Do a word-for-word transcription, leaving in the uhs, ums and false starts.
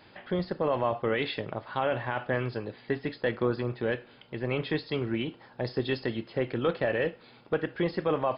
Principle of operation, of how that happens and the physics that goes into it, is an interesting read. I suggest that you take a look at it. But the principle of